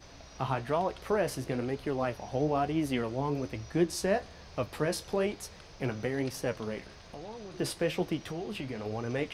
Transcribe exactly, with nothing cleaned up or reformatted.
A hydraulic press is going to make your life a whole lot easier, along with a good set of press plates and a bearing separator. Along with the specialty tools, you're going to want to make